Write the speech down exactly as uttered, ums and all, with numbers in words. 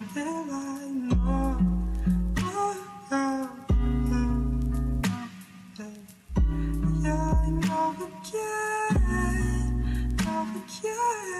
Yeah, I know we can't, know we can't.